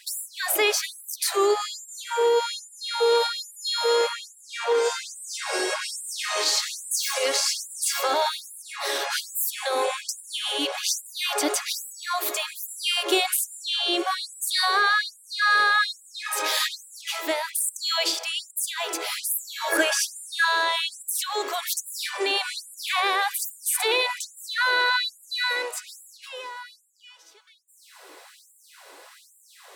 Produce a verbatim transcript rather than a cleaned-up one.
was ich tue. Schritt für Schritt vor Hoffnung, die mich leitet auf dem Weg ins Niemandsland. Rückwärts durch die Zeit suche ich eine Zukunft, nehme Herz in die Hand.